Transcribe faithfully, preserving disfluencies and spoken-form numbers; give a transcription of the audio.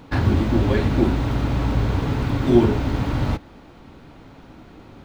ดูที่กูไว้กูกู